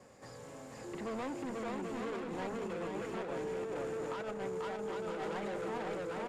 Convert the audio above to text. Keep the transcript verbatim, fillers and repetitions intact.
Between nineteen seventy-eight and nineteen eighty-four, auto manufacturers